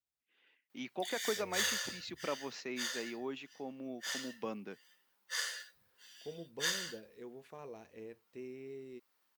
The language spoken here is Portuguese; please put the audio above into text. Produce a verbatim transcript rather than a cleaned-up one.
E qual que é a coisa mais difícil pra vocês aí hoje como como banda? Como banda, eu vou falar, é ter